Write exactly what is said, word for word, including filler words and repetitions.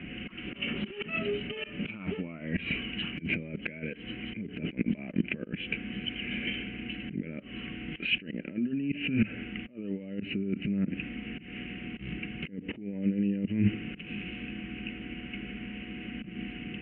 top wires until I've got it hooked up on the bottom first. I'm going to string it underneath the other wires so that it's not going to pull on any of them.